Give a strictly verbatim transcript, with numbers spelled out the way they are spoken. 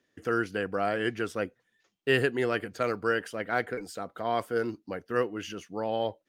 Thursday, Bri. It just like, it hit me like a ton of bricks. Like I couldn't stop coughing. My throat was just raw.